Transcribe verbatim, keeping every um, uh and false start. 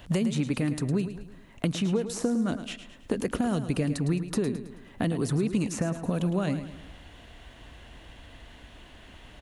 Then she began to weep, and she wept so much that the cloud began to weep too, and it was weeping itself quite a way.